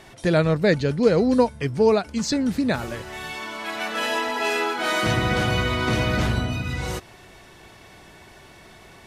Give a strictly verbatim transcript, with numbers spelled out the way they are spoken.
la Norvegia due a uno e vola in semifinale.